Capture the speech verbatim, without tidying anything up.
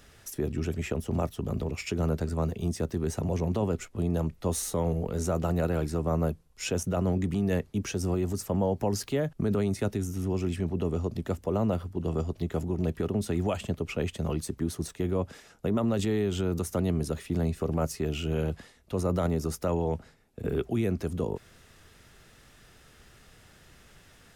Stwierdził, że w miesiącu marcu będą rozstrzygane tak zwane inicjatywy samorządowe. Przypominam, to są zadania realizowane przez daną gminę i przez województwo małopolskie. My do inicjatyw złożyliśmy budowę chodnika w Polanach, budowę chodnika w Górnej Piorunce i właśnie to przejście na ulicy Piłsudskiego. No i mam nadzieję, że dostaniemy za chwilę informację, że to zadanie zostało ujęte w do